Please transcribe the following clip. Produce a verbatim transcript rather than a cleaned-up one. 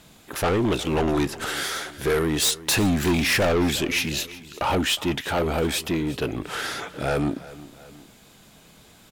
fame, as along with various T V shows that she's hosted, co-hosted, and um,